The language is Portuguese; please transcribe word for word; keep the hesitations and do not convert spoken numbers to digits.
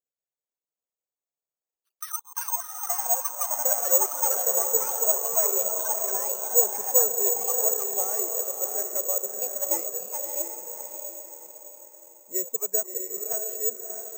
Cara, eu tava pensando que, por exemplo, pô, se for ver no Spotify, era pra ter acabado com o gay, né? E aí você vai ver a conta do cachê.